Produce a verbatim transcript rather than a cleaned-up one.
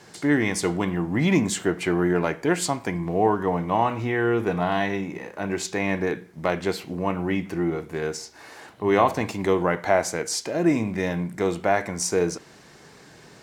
experience of when you're reading scripture where you're like, there's something more going on here than I understand it by just one read through of this. But we often can go right past that. Studying then goes back and says,